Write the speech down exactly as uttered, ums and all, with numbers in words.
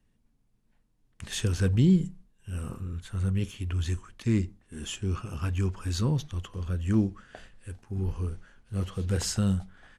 Chers amis, chers amis qui nous écoutez sur Radio Présence, notre radio pour notre bassin